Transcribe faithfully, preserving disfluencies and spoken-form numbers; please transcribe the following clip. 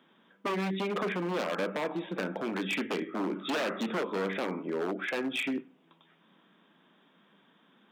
位于今克什米尔的巴基斯坦控制区北部吉尔吉特河上游山区。